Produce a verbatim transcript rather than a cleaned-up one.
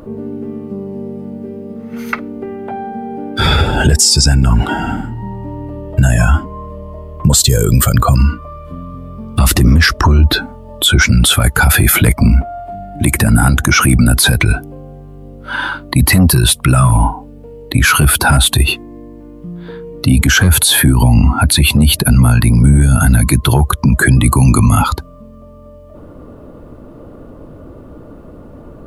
Letzte Sendung. Naja, musste ja irgendwann kommen. Auf dem Mischpult zwischen zwei Kaffeeflecken liegt ein handgeschriebener Zettel. Die Tinte ist blau, die Schrift hastig. Die Geschäftsführung hat sich nicht einmal die Mühe einer gedruckten Kündigung gemacht.